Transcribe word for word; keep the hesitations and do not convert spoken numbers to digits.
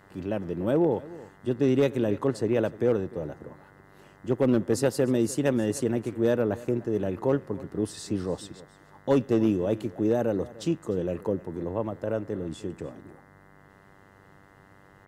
legislar de nuevo, yo te diría que el alcohol sería la peor de todas las drogas. Yo cuando empecé a hacer medicina me decían hay que cuidar a la gente del alcohol porque produce cirrosis. Hoy te digo, hay que cuidar a los chicos del alcohol porque los va a matar antes de los dieciocho años.